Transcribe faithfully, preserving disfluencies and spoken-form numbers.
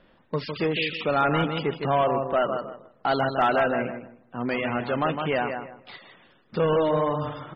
उसके शुक्राने के तौर पर अल्लाह ताला ने हमें यहाँ जमा किया। तो